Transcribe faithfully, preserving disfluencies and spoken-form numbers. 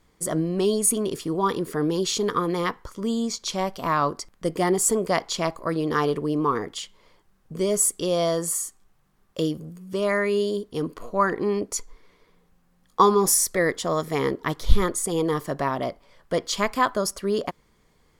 It's amazing. If you want information on that, please check out the Gunnison Gut Check or United We March. This is a very important, almost spiritual event. I can't say enough about it. But check out those three